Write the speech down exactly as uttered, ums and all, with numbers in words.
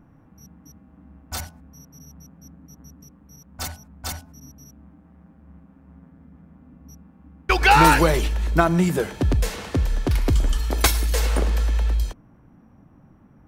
No way, not neither.